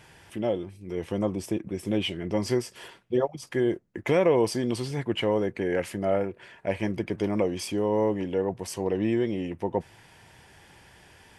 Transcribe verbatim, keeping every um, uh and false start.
final de Final Desti- Destination. Entonces, digamos que, claro, sí, no sé si has escuchado de que al final hay gente que tiene una visión y luego pues sobreviven y poco